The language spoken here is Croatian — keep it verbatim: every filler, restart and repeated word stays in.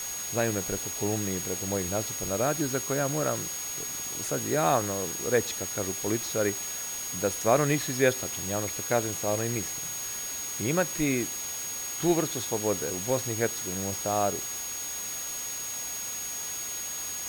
znaju me preko kolumni i preko mojih nastupa na radiju, za koje ja moram sad javno reći, kad kažu političari, da stvarno nisu izvještačeni. Ja ono što kažem stvarno i mislim. I imati tu vrstu slobode u Bosni i Hercegovini, u Mostaru,